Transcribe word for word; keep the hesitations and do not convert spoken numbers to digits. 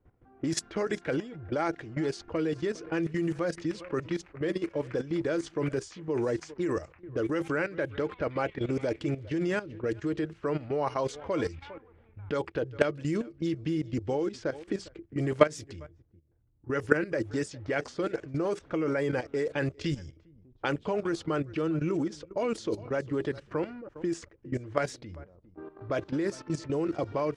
Historically, black U S colleges and universities produced many of the leaders from the civil rights era. The Reverend Doctor Martin Luther King Junior graduated from Morehouse College, Doctor W E B Du Bois, Fisk University, Reverend Jesse Jackson, North Carolina A and T, and Congressman John Lewis also graduated from Fisk University. But less is known about